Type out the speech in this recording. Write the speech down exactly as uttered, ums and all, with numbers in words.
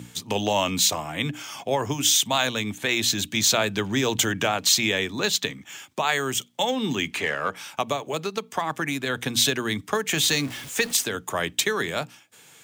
the lawn sign or whose smiling face is beside the Realtor dot c a listing. Buyers only care about whether the property they're considering purchasing fits their criteria